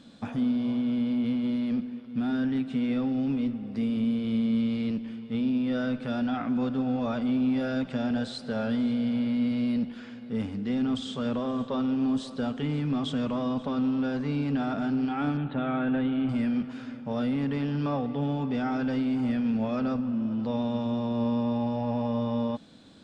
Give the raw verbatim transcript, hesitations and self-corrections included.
الرحيم مالك يوم الدين إياك نعبد وإياك نستعين اهدنا الصراط المستقيم صراط الذين أنعمت عليهم غير المغضوب عليهم ولا الضالين